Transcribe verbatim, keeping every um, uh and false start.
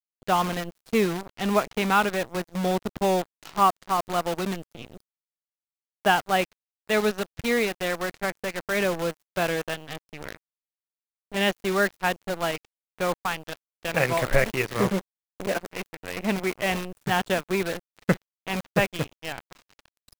dominance too, and what came out of it was multiple top, top level women's teams. That, like, there was a period there where Trek Segafredo was better than S C Works. And S C Works had to, like, go find Jenna And Kopecky as well. Yeah, basically. And we and Snatch Up Weebus. And Kopecky, yeah.